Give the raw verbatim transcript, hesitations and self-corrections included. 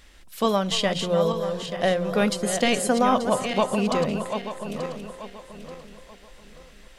Full on schedule, um, going to the States a lot. What, what were you doing?